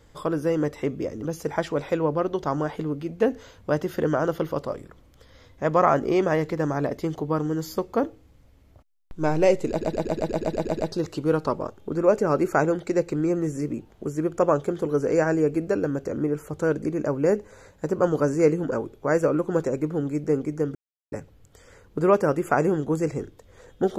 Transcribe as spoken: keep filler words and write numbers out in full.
خالص زي ما تحب يعني، بس الحشوة الحلوة برضو طعمها حلو جدا وهتفرق معانا في الفطاير. عبارة عن ايه؟ معايا كده معلقتين كبار من السكر، معلقة الأكل الكبيرة طبعا، ودلوقتي هضيف عليهم كده كمية من الزبيب، والزبيب طبعا قيمته الغذائية عالية جدا، لما تعملي الفطاير دي للأولاد هتبقى مغذية ليهم قوي، وعايزة اقول لكم هتعجبهم جدا جدا بالله. ودلوقتي هضيف عليهم جوز الهند، ممكن